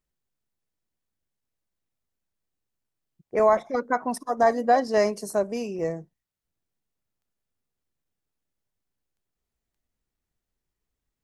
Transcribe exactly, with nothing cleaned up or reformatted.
Eu acho que ela tá com saudade da gente, sabia?